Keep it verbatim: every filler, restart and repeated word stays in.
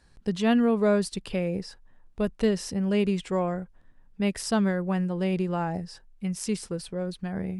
The general rose decays, but this in lady's drawer makes summer when the lady lies in ceaseless rosemary.